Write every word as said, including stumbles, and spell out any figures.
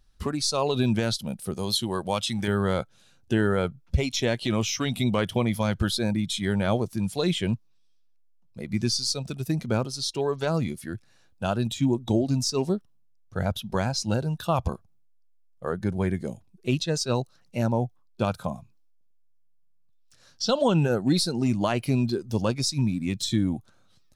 pretty solid investment for those who are watching their uh, their uh, paycheck, you know, shrinking by twenty-five percent each year now with inflation. Maybe this is something to think about as a store of value. If you're not into a gold and silver, perhaps brass, lead, and copper are a good way to go. H S L ammo dot com. Someone uh, recently likened the legacy media to